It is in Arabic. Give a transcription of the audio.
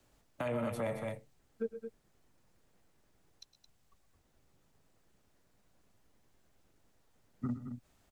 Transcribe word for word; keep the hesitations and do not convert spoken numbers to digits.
ايوه انا فاهم فاهم. م- م.